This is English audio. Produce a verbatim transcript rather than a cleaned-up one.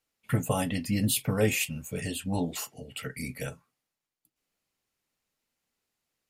provided the inspiration for his wolf alter ego.